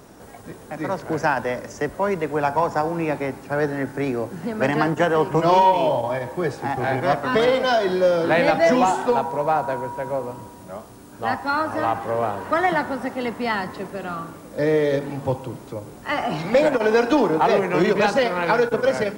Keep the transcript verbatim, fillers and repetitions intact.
Eh, però scusate, se poi di quella cosa unica che avete nel frigo ve ne mangiate otto chili. No, è questo il problema. Eh, appena il... Lei l'ha prova provata questa cosa? No. No, la cosa? L'ha provata. Qual è la cosa che le piace però? Eh, un po' tutto. Eh. Meno le verdure. Ho detto, io per esempio, ho detto per esempio